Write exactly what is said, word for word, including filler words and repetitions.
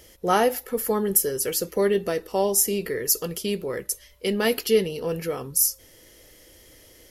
Live performances are supported by Paul Seegers on keyboards and Mike Ginney on drums.